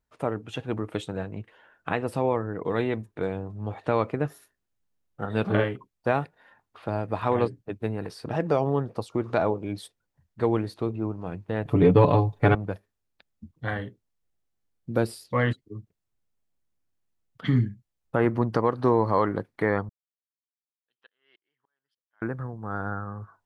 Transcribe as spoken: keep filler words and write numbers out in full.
اكتر بشكل بروفيشنال يعني. عايز اصور قريب آه، محتوى كده عن الرياضة اي بتاع. فبحاول اي اظبط الدنيا. لسه بحب عموما التصوير بقى والجو الاستوديو والمعدات والإضاءة والكلام ده. اي بس. كويس. طيب وانت برضو هقول لك تعلمها وما